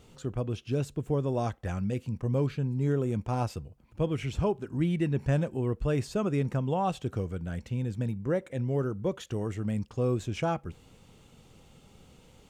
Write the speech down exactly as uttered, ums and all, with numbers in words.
Books were published just before the lockdown, making promotion nearly impossible. Publishers hope that Read Independent will replace some of the income lost to COVID nineteen as many brick and mortar bookstores remain closed to shoppers.